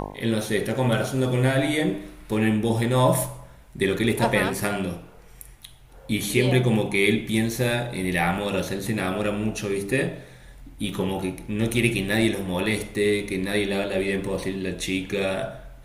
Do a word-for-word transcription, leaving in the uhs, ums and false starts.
él no sé, está conversando con alguien, ponen voz en off de lo que él está Ajá. pensando. Y siempre Bien. como que él piensa en el amor, o sea, él se enamora mucho, ¿viste? Y como que no quiere que nadie los moleste, que nadie le haga la vida imposible a la chica.